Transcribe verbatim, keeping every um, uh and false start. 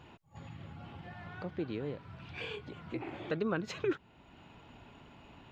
Kok video ya? Tadi mana sih?